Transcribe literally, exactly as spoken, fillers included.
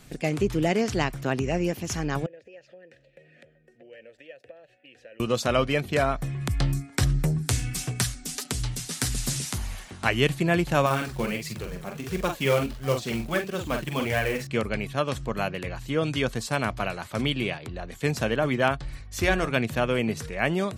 Porque en titulares, la actualidad diocesana. Buenos días, Juan. Buenos días, Paz, y saludos a la audiencia. Ayer finalizaban, con éxito de participación, los encuentros matrimoniales que, organizados por la Delegación Diocesana para la Familia y la Defensa de la Vida, se han organizado en este año